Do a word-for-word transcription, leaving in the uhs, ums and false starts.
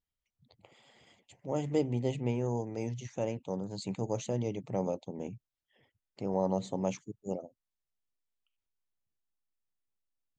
Tipo, umas bebidas meio, meio diferentonas, assim, que eu gostaria de provar também. Ter uma noção mais cultural.